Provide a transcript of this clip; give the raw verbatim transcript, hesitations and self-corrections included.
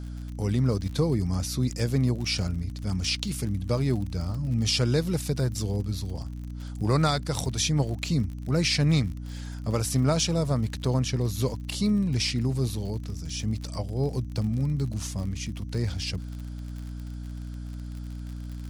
עולים לאודיטוריום העשוי אבן ירושלמית, והמשקיף אל מדבר יהודה, הוא משלב לפתע את זרועו בזרוע. הוא לא נהג כך חודשים ארוכים, אולי שנים, אבל הסמלה שלה והמקטורן שלו זועקים לשילוב הזרועות הזה, שמתארו עוד תמון בגופה משיטוטי השבת.